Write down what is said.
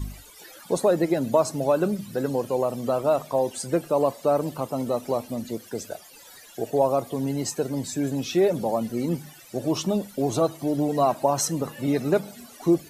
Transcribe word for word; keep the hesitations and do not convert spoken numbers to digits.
Осылай деген бас мұғалім білім орталарындағы қауіпсіздік талаптарын қатаңдатылатынын жеткізді. Оқу ағарту министрінің сөзінше, бұған дейін оқушының озат болуына басымдық беріліп, көп